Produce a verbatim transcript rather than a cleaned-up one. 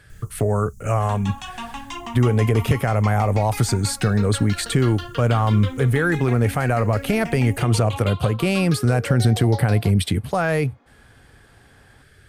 for um, doing, they get a kick out of my out of offices during those weeks too. But um, invariably when they find out about camping, it comes up that I play games, and that turns into what kind of games do you play?